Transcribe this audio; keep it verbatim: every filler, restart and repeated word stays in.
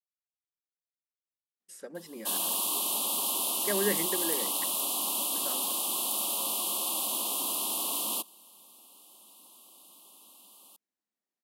समझ नहीं आ रहा क्या, मुझे हिंट मिलेगा एक?